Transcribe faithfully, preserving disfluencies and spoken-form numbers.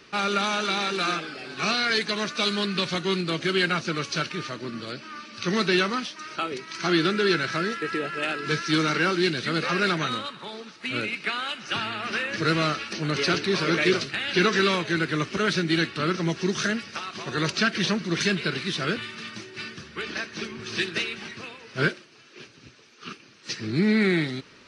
La, la, la, la. Ay, cómo está el mundo, Facundo. Qué bien hacen los charquis, Facundo, ¿eh? ¿Cómo te llamas? Javi. Javi, ¿dónde vienes, Javi? De Ciudad Real. De Ciudad Real vienes. A ver, abre la mano. A ver. Prueba unos charquis. A ver, quiero, quiero que, lo, que, que los pruebes en directo. A ver cómo crujen. Porque los charquis son crujientes, riquísimos. A ver. A ver. Mmm.